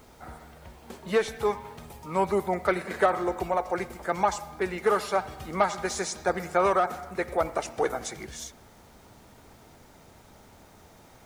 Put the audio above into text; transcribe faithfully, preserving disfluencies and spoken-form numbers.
Y esto no dudo en calificarlo como la política más peligrosa y más desestabilizadora de cuantas puedan seguirse.